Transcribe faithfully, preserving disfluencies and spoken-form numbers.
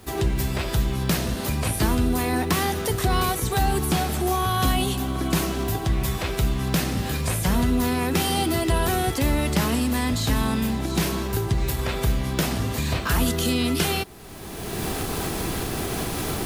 Somewhere at the crossroads of why, somewhere in another dimension, I can hear